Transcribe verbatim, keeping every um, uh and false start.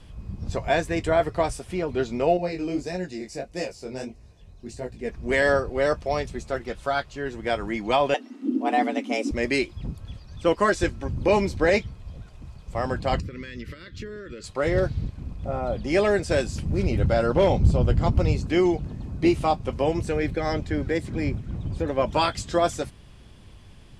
So as they drive across the field, there's no way to lose energy except this. And then we start to get wear, wear points, we start to get fractures, we got to re-weld it, whatever the case may be. So of course, if booms break, farmer talks to the manufacturer, the sprayer uh, dealer, and says, we need a better boom. So the companies do beef up the booms, and we've gone to basically sort of a box truss of